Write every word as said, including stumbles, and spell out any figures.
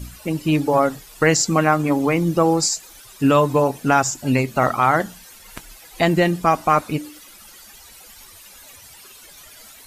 yung keyboard, press mo lang yung Windows logo plus letter R and then pop up it.